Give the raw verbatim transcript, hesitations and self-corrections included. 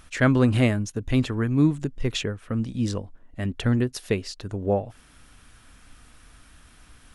trembling hands, the painter removed the picture from the easel and turned its face to the wall.